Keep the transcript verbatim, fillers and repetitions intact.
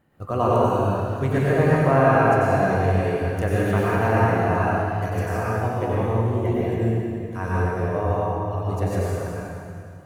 แล้วก็ลองคุยกันได้ครับว่าจะจะเดินทางได้หรือว่าอยากจะสร้างห้องเป็นห้องที่ใหญ่ขึ้นทางเราก็พร้อมที่จะสนับสนุน